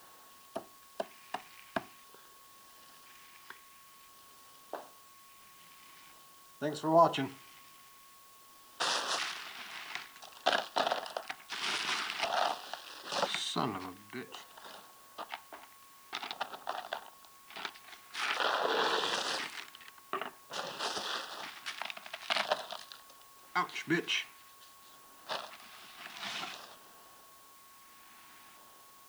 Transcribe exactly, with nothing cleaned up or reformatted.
Thanks for watching. Son of a bitch. Ouch, bitch.